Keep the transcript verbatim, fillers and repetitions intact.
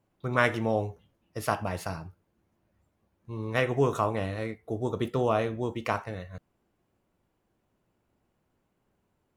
มึงมากี่โมงไอสัตว์บ่ายสามให้กูพูดกับเขาไงให้กูพูดกับพี่ตัวให้กูพูดกับพี่กั๊กไง